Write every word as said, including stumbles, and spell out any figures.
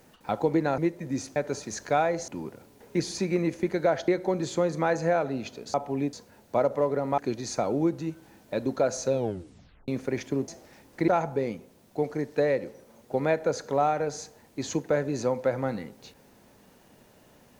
A combinamento de metas fiscais dura. Isso significa gastar condições mais realistas. Há políticas para programáticas de saúde, educação, infraestrutura. Criar bem, com critério, com metas claras e supervisão permanente.